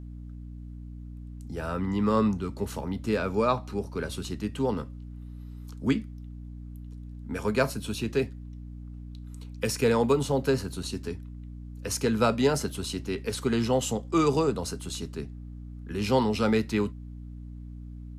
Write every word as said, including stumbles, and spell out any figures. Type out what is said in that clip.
Il y a un minimum de conformité à avoir pour que la société tourne. Oui, mais regarde cette société. Est-ce qu'elle est en bonne santé, cette société? Est-ce qu'elle va bien, cette société? Est-ce que les gens sont heureux dans cette société? Les gens n'ont jamais été